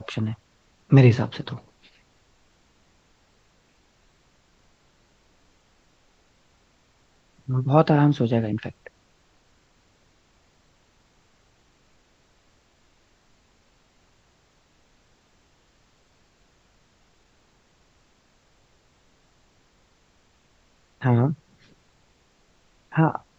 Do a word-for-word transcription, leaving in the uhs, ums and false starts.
Option है मेरे हिसाब से तो। बहुत आराम से हो जाएगा इनफैक्ट। हाँ हाँ